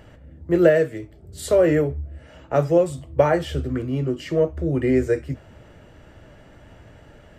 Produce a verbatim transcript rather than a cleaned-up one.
Me leve, só eu. A voz baixa do menino tinha uma pureza que